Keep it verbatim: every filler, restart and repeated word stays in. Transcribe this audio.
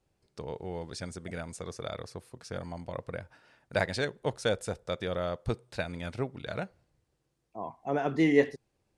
och, och känner sig begränsad och sådär, och så fokuserar man bara på det. Det här kanske också är ett sätt att göra putträningen roligare. Ja, men det är ju jätte